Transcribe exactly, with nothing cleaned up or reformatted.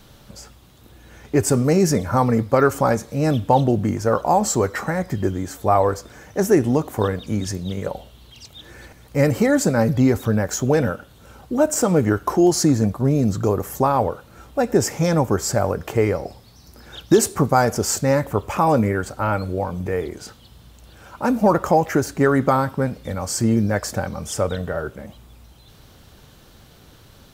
It's amazing how many butterflies and bumblebees are also attracted to these flowers as they look for an easy meal. And here's an idea for next winter. Let some of your cool season greens go to flower, like this Hanover salad kale. This provides a snack for pollinators on warm days. I'm horticulturist Gary Bachman, and I'll see you next time on Southern Gardening.